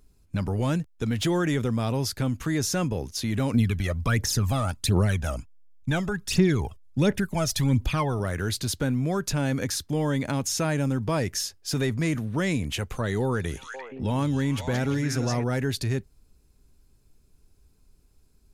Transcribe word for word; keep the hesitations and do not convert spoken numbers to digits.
Number one, the majority of their models come pre-assembled, so you don't need to be a bike savant to ride them. Number two, Lectric wants to empower riders to spend more time exploring outside on their bikes, so they've made range a priority. Long-range batteries allow riders to hit